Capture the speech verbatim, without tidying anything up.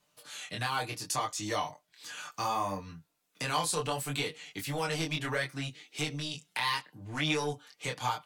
And now I get to talk to y'all. Um, and also don't forget, if you want to hit me directly, hit me at Real Hip Hop